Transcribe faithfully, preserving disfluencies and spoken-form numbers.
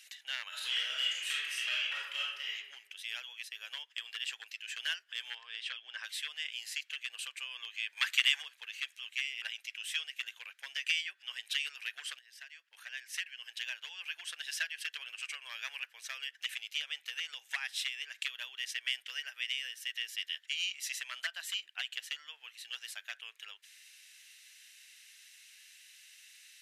Nada más. Una instrucción que se pague cuánto antes. Punto. Si es algo que se ganó, es un derecho constitucional. Hemos hecho algunas acciones. Insisto que nosotros lo que más queremos es, por ejemplo, que las instituciones que les corresponde aquello nos entreguen los recursos necesarios. Ojalá el Servio nos entregara todos los recursos necesarios, ¿cierto? Para que nosotros nos hagamos responsables definitivamente de los baches, de las quebraduras de cemento, de las veredas, etcétera, etcétera. Y si se mandata así, hay que hacerlo porque si no es desacato ante la autoridad.